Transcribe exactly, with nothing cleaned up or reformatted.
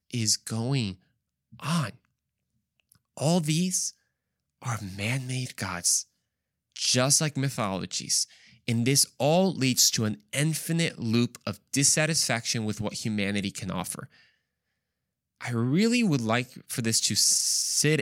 is going on. All these are man-made gods, just like mythologies. And this all leads to an infinite loop of dissatisfaction with what humanity can offer. I really would like for this to sit